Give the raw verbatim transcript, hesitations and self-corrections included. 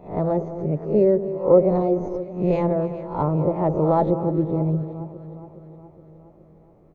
unless it's in a clear, organized manner um, that has a logical beginning.